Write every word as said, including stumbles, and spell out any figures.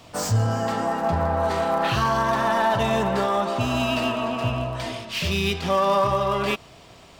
春の日一人